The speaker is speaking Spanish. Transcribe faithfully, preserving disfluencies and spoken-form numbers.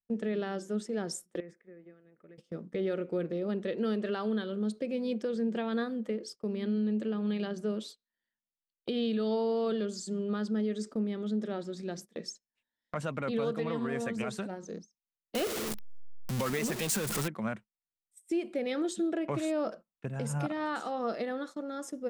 Entre las dos y las tres, creo yo, en el colegio, que yo recuerde. O entre, no, entre la una. Los más pequeñitos entraban antes, comían entre la una y las dos. Y luego los más mayores comíamos entre las dos y las tres. O sea, pero después de comer volvíais a clase. Clases. ¿Eh? ¿Volvíais a clase después de comer? Sí, teníamos un recreo. Ostras. Es que era, oh, era una jornada súper